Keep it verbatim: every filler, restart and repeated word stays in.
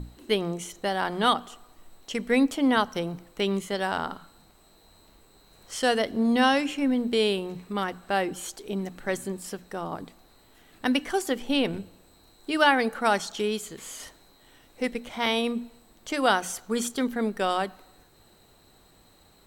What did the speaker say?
things that are not, to bring to nothing things that are, so that no human being might boast in the presence of God. And because of him, you are in Christ Jesus, who became to us wisdom from God,